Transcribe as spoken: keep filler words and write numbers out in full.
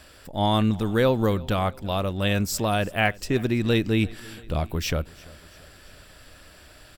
On the railroad dock, a lot of landslide activity lately. Dock was shut